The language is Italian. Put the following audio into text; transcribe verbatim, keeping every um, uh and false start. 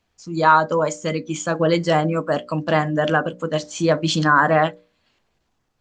studiato, essere chissà quale genio per comprenderla, per potersi avvicinare.